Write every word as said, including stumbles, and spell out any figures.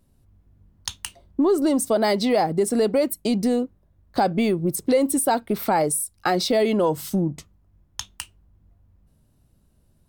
Muslims for Nigeria dey celebrate Eid-el-Kabir with plenty sacrifice and sharing of food.